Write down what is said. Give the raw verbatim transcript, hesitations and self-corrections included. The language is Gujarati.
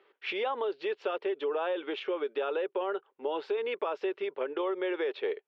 શિયા મસ્જિદ સાથે જોડાયેલ વિશ્વવિદ્યાલય પણ મોહસેની પાસેથી ભંડોળ મેળવે છે.